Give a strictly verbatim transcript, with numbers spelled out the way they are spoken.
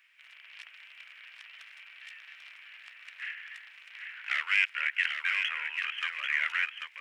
I read, I guess, Bill told you somebody, I read somebody.